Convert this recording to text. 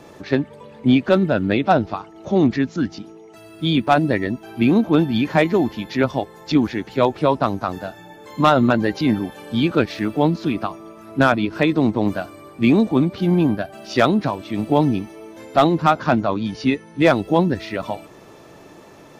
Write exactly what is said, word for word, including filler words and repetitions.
身，你根本没办法控制自己。一般的人，灵魂离开肉体之后，就是飘飘荡荡的，慢慢的进入一个时光隧道，那里黑洞洞的，灵魂拼命的想找寻光明。当他看到一些亮光的时候，